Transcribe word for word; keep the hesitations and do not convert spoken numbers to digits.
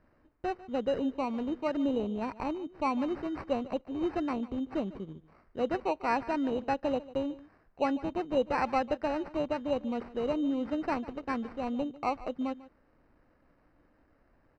kept weather informally for millennia and formally since then at least the nineteenth century. Weather forecasts are made by collecting quantitative data about the current state of the atmosphere and using scientific understanding of atmosphere